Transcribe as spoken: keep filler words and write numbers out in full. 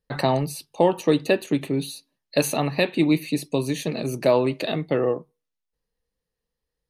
Accounts portray Tetricus as unhappy with his position as Gallic emperor.